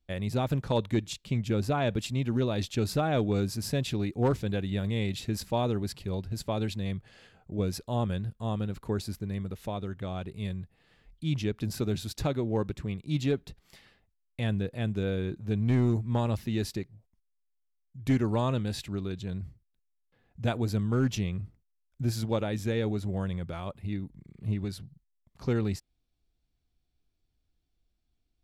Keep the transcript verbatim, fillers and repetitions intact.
And he's often called Good King Josiah, but you need to realize Josiah was essentially orphaned at a young age. His father was killed. His father's name was Ammon. Ammon, of course, is the name of the father god in Egypt. And so there's this tug of war between Egypt and the and the the new monotheistic Deuteronomist religion that was emerging. This is what Isaiah was warning about. He he was clearly